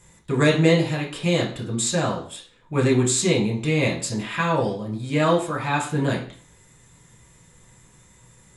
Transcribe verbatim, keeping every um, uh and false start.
The red men had a camp to themselves, where they would sing and dance and howl and yell for half the night.